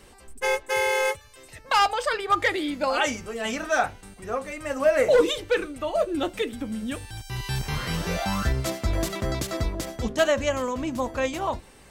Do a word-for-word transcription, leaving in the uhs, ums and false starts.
¡Vamos, Olivo querido! ¡Ay, doña Girda! Cuidado que ahí me duele. ¡Uy, perdón, querido mío! ¿Ustedes vieron lo mismo que yo?